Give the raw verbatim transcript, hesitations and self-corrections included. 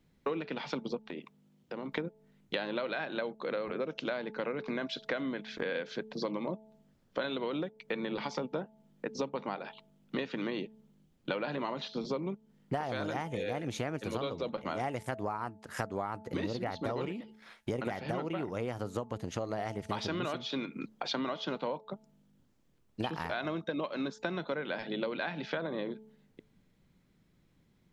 اقول لك اللي حصل بالظبط ايه. تمام كده. يعني لو الأهل لو لو اداره الاهلي قررت انها مش هتكمل في في التظلمات، فانا اللي بقول لك ان اللي حصل ده اتظبط مع الاهلي مية في المية. لو الاهلي ما عملش تظلم لا يا الاهلي الاهلي مش هيعمل تظلم. الاهلي خد وعد خد وعد انه يرجع الدوري يرجع الدوري وهي هتتظبط ان شاء الله. الاهلي في عشان ما نقعدش عشان ما نقعدش نتوقع. لا انا وانت نستنى قرار الاهلي. لو الاهلي فعلا